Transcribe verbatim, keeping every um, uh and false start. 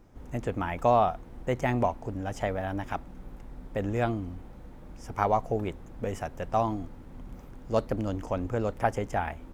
ในจดหมายก็ได้แจ้งบอกคุณรัชชัยไว้แล้วนะครับเป็นเรื่องสภาวะโควิดบริษัทจะต้องลดจำนวนคนเพื่อลดค่าใช้จ่าย